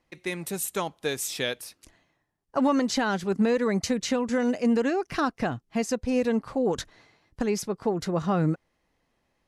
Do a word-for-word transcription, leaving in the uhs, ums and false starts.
Get them to stop this shit. A woman charged with murdering two children in the Ruakaka has appeared in court. Police were called to a home.